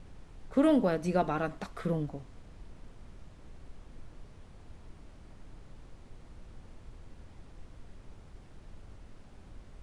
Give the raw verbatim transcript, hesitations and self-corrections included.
그런 거야. 네가 말한 딱 그런 거.